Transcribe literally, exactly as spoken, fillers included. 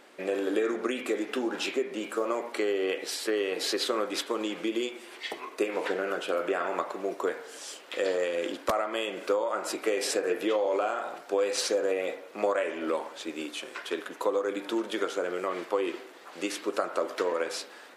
Nelle rubriche liturgiche dicono che se, se sono disponibili, temo che noi non ce l'abbiamo, ma comunque eh, il paramento, anziché essere viola, può essere morello, si dice, cioè il colore liturgico sarebbe, non poi disputant autores,